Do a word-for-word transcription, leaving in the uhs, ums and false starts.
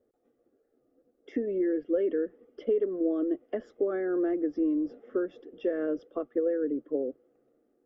Two years later, Tatum won Esquire magazine's first jazz popularity poll.